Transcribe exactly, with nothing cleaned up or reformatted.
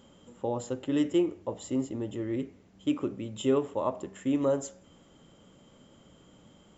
For circulating obscene imagery he could be jailed for up to three months